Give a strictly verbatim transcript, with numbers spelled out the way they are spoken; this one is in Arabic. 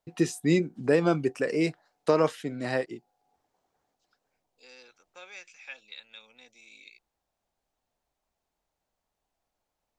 ست سنين دايما بتلاقيه طرف في النهائي. آه، طبيعة الحال، لأنه نادي